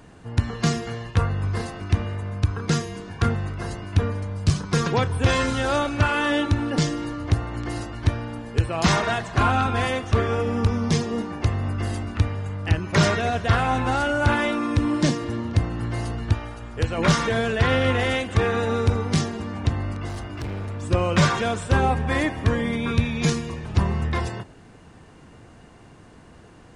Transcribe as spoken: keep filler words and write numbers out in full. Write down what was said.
What's in your mind is all that's coming true. And further down the line is what you're leading to. So let yourself be free.